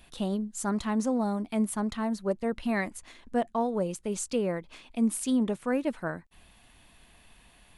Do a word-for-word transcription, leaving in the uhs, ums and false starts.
came sometimes alone and sometimes with their parents, but always they stared and seemed afraid of her.